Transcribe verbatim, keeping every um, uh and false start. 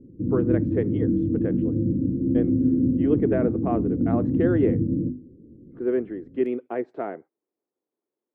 for the next ten years, potentially. And you look at that as a positive. Alex Carrier, because of injuries, getting ice time.